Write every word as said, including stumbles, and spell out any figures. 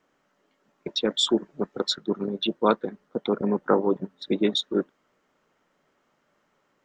Эти абсурдные процедурные дебаты, которые мы проводим, свидетельствуют